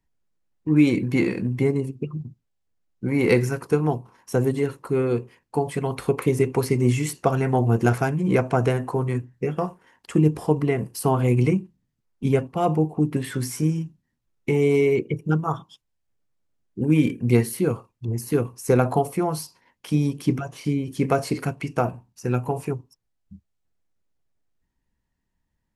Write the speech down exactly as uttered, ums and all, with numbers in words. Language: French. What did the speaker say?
Oui, bien, bien évidemment. Oui, exactement. Ça veut dire que quand une entreprise est possédée juste par les membres de la famille, il n'y a pas d'inconnus, et cetera. Tous les problèmes sont réglés. Il n'y a pas beaucoup de soucis et, et ça marche. Oui, bien sûr, bien sûr. C'est la confiance qui, qui bâtit, qui bâtit le capital. C'est la confiance.